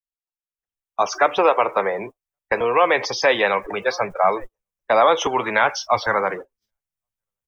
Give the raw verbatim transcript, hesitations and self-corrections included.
Els caps de departament, que normalment s'asseien al Comitè Central, quedaven subordinats al secretariat.